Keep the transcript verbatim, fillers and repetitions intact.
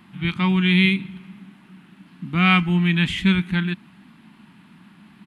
بقوله باب من الشرك